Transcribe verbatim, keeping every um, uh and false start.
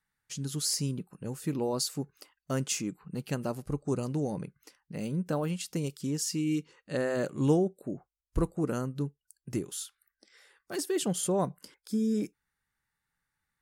o cínico, né, o filósofo antigo, né, que andava procurando o homem. Né? Então a gente tem aqui esse é, louco procurando Deus. Mas vejam só que